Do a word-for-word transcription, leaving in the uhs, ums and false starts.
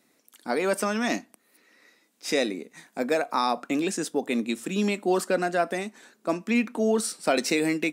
आ गई बात समझ में? चलिए, अगर आप इंग्लिश स्पोकन की फ्री में कोर्स करना चाहते हैं, कंप्लीट कोर्स साढ़े छः घंटे